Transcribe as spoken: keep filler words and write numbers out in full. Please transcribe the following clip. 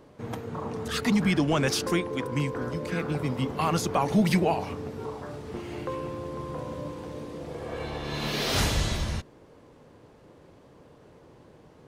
How can you be the one that's straight with me when you can't even be honest about who you are?